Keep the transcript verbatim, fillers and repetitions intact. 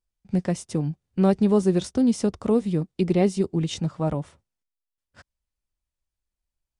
костюм, но от него за версту несет кровью и грязью уличных воров.